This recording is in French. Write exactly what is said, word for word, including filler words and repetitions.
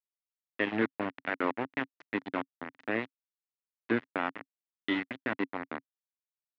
Elle ne compte alors aucun vice-président français, deux femmes et huit indépendants.